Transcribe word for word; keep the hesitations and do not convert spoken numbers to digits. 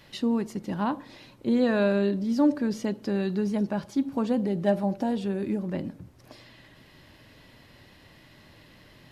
chaud, et cetera. Et euh, disons que cette deuxième partie projette d'être davantage urbaine.